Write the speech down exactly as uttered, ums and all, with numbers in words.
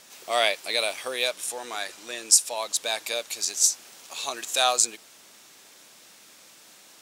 Alright, I gotta hurry up before my lens fogs back up because it's one hundred thousand